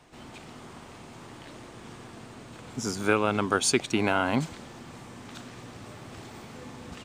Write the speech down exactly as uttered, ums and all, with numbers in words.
This is villa number sixty-nine.